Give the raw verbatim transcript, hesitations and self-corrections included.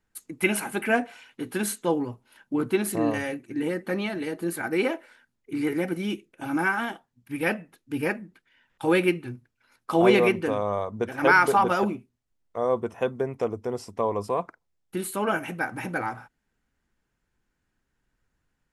التنس على فكره، التنس الطاوله والتنس ال- اه. اللي هي التانيه اللي هي التنس العاديه، اللعبه دي يا جماعه بجد بجد قويه جدا، قويه ايوه انت جدا. يا جماعه بتحب صعبه بتحب قوي. اه بتحب انت التنس الطاولة صح؟ تنس الطاوله انا بحب بحب العبها.